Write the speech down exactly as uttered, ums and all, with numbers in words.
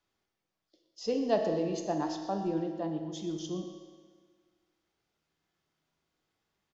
Zein da telebistan aspaldi honetan ikusi duzun?